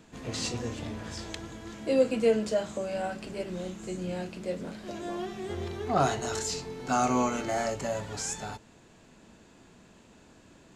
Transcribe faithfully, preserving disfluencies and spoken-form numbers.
هادشي اللي كاين اختي. ايوا كي داير انت اخويا؟ كي داير مع الدنيا؟ كي داير مع الخدمه؟ واه اختي ضروري العذاب والصداع.